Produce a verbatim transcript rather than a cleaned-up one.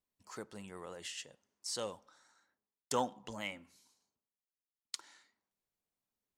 crippling your relationship. So don't blame.